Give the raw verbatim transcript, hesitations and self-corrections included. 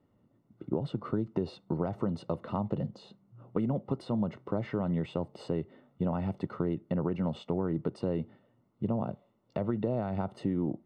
But you also create this reference of competence. Well, you don't put so much pressure on yourself to say, you know, I have to create an original story, but say, you know what, every day I have to